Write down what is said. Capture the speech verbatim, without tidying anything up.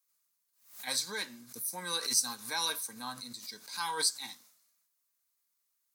As written, the formula is not valid for non-integer powers n.